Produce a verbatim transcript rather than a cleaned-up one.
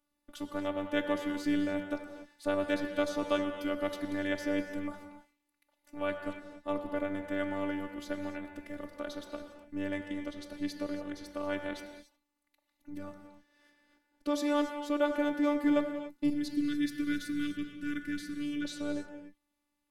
Maksukanavan tekosyy sille, että saivat esittää sotajuttuja kaksikymmentäneljä seitsemän. Vaikka alkuperäinen teema oli joku semmoinen, että kerrottaisiin jostain mielenkiintoisesta historiallisesta aiheesta. Ja tosiaan sodankäynti on kyllä ihmiskunnan historiassa melko tärkeässä roolissa, eli